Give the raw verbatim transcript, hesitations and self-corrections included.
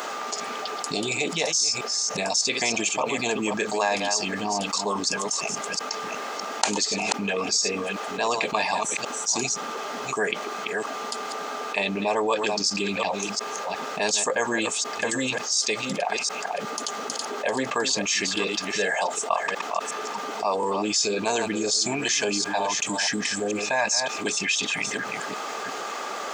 Then you hit yes. Now Stick Ranger's probably going to be a bit laggy, so you're going to want to close everything. I'm just going to hit no to save it. Now look at my health. See? Great. Here. And no matter what, you'll just gain health. And it's for every every stick you die. Every person should get their health up. I will release another video soon to show you how to shoot very fast with your Stick Ranger.